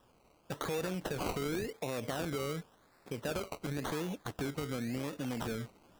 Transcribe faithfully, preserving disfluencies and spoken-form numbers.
According to Hu or Bible, the Vedic imagery of people were mere images.